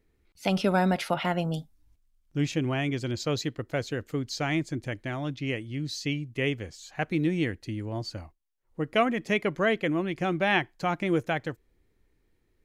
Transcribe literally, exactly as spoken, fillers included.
Thank you very much for having me. Lucian Wang is an associate professor of food science and technology at U C Davis. Happy New Year to you also. We're going to take a break, and when we come back, talking with Doctor